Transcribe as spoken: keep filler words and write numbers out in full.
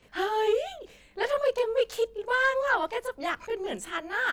เฮ้ยแล้วทำไมแกไม่คิดบ้างล่ะว่าแกจะอยากเป็นเหมือนฉันน่ะ